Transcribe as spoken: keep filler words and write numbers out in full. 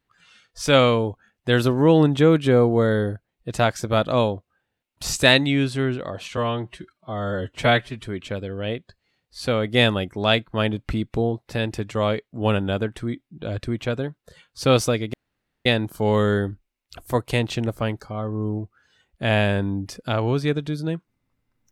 So there's a rule in JoJo where it talks about, oh, stand users are strong to are attracted to each other, right? So again, like like-minded people tend to draw one another to e- uh, to each other. So it's like again for for Kenshin to find Kaoru, and uh, what was the other dude's name?